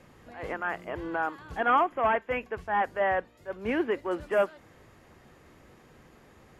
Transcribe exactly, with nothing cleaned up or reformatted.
And I and um, and also I think the fact that the music was just